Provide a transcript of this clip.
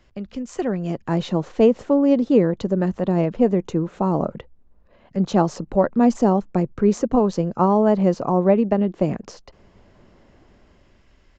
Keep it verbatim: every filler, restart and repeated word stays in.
In considering it, I shall faithfully adhere to the method I have hitherto followed, and shall support myself by presupposing all that has already been advanced.